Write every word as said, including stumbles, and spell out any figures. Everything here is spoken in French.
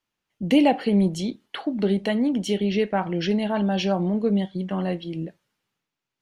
Dès l'après-midi, troupes britanniques dirigées par le général-major Montgomery dans la ville.